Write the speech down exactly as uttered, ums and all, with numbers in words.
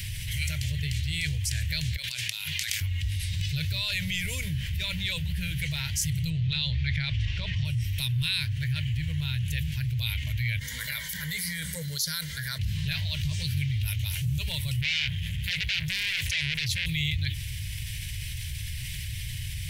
ราคาปกติอยู่ที่ หกแสนเก้าหมื่นเก้าพัน บาทนะครับแล้วก็ยังมีรุ่นยอดนิยมก็คือกระบะสี่ประตูของเรานะครับก็ผ่อนต่ำมากนะครับอยู่ที่ประมาณ เจ็ดพัน กว่าบาทต่อเดือนนะครับอันนี้คือโปรโมชั่นนะครับและออนท็อปก็คือหนึ่งล้านบาทผมต้องบอกก่อนว่าใครก็ตามที่จองรถในช่วงนี้นะ